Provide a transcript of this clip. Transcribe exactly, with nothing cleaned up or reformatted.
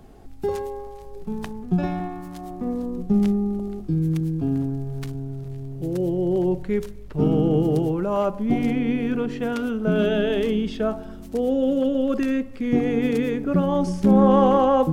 Che pola birșe leișa, o de che gran